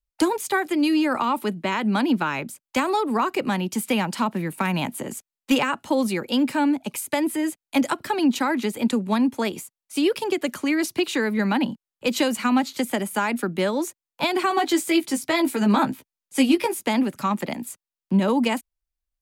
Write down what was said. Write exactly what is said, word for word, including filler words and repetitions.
Don't start the new year off with bad money vibes. Download Rocket Money to stay on top of your finances. The app pulls your income, expenses, and upcoming charges into one place, so you can get the clearest picture of your money. It shows how much to set aside for bills and how much is safe to spend for the month, so you can spend with confidence. No guessing.